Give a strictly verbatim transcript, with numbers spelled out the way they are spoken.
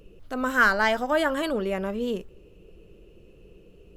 แต่มหาลัยเขาก็ยังให้หนูเรียนนะพี่